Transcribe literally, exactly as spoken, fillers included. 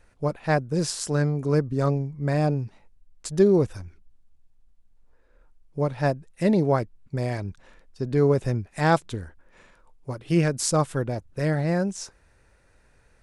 What had this slim, glib young man to do with him? What had any white man to do with him after what he had suffered at their hands?